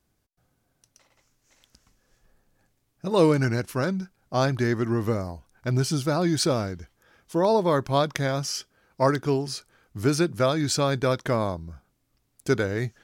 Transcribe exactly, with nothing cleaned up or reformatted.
Hello, Internet friend. I'm David Ravel, and this is ValueSide. For all of our podcasts, articles, visit valueside dot com. Today,